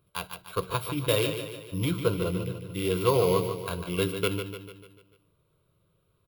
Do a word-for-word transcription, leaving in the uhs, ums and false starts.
at Capacity Bay, Newfoundland, the Azores and Lisbon.